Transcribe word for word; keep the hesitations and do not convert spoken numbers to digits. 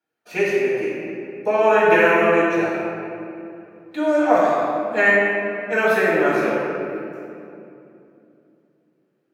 Just keep falling down on the job. Doing awesome. And, and I'm saying to myself,